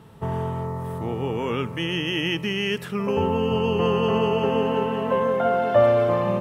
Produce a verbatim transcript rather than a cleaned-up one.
Voll mit dit Lot,